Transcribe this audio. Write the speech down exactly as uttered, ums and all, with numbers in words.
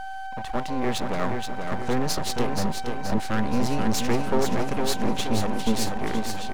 Twenty years ago, a clearness of statement, and for an easy and straightforward method of speech, he had a few superiors.